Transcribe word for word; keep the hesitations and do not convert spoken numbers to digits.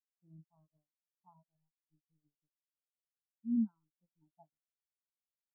grandfather, father, and three moms with my father.